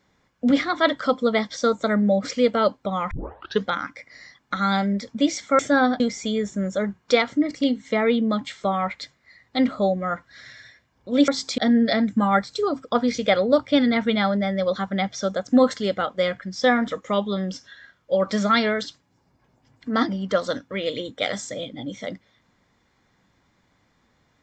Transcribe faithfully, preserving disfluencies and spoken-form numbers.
we have had a couple of episodes that are mostly about Bart to back, and these first uh, two seasons are definitely very much Bart and Homer. Lisa and, and Marge do obviously get a look in, and every now and then they will have an episode that's mostly about their concerns or problems or desires. Maggie doesn't really get a say in anything.